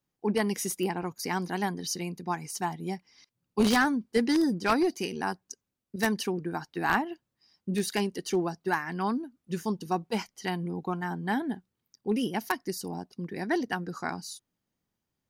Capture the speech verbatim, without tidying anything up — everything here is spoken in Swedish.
Och den existerar också i andra länder, så det är inte bara i Sverige. Och Jante bidrar ju till att, vem tror du att du är? Du ska inte tro att du är någon. Du får inte vara bättre än någon annan. Och det är faktiskt så att om du är väldigt ambitiös